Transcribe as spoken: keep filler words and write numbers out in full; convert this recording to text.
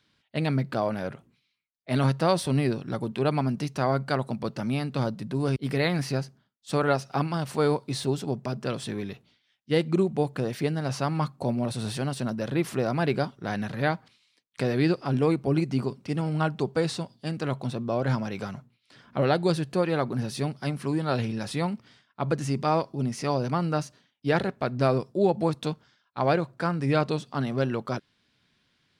en el mercado negro. En los Estados Unidos, la cultura armamentista abarca los comportamientos, actitudes y creencias sobre las armas de fuego y su uso por parte de los civiles. Y hay grupos que defienden las armas como la Asociación Nacional de Rifle de América, la N R A, que debido al lobby político tienen un alto peso entre los conservadores americanos. A lo largo de su historia, la organización ha influido en la legislación, ha participado o iniciado demandas y ha respaldado u opuesto a varios candidatos a nivel local.